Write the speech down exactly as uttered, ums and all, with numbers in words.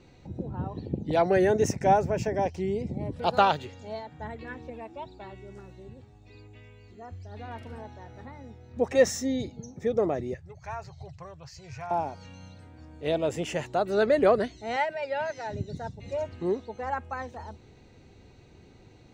Curral. E amanhã, nesse caso, vai chegar aqui é, à tarde? É, à tarde, nós vamos chegar aqui à tarde, mas ele já tá, olha lá como ela tá, tá vendo? Porque se, viu, Dona Maria, no caso, comprando assim já elas enxertadas é melhor, né? É melhor, Galiga, sabe por quê? Hum? Porque ela faz...